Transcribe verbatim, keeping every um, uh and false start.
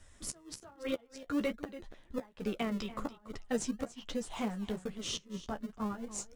so sorry I scooted it," Raggedy Andy cried as he brushed his hand over his shoe-button eyes.